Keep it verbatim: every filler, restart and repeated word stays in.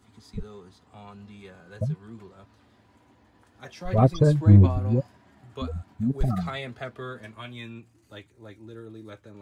You can see those on the, uh, that's arugula. I tried Watch using a spray bottle, but with cayenne pepper and onion, like, like literally let them